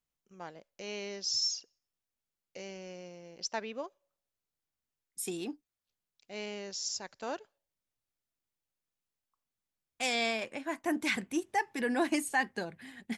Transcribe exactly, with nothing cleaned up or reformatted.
Vale. Es, eh, ¿está vivo? Sí. ¿Es actor? Eh, es bastante artista, pero no es actor.